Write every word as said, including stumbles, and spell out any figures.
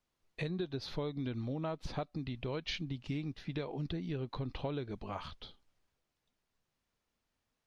Ende des folgenden Monats hatten die Deutschen die Gegend wieder unter ihre Kontrolle gebracht.